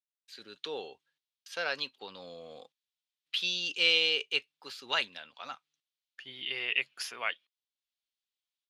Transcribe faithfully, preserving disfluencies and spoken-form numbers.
すると、さらにこの ピーエーエックスワイ になるのかな。ピーエーエックスワイ。